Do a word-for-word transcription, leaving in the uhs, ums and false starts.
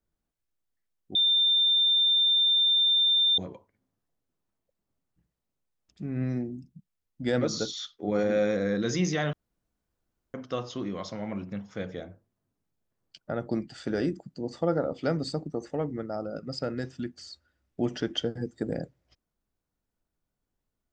و- امم جامد ده. بس ولذيذ يعني. بحب طه دسوقي وعصام عمر الاتنين خفاف يعني. انا كنت في العيد كنت بتفرج على افلام، بس انا كنت بتفرج من على مثلا نتفليكس، واتش إت شاهد كده يعني.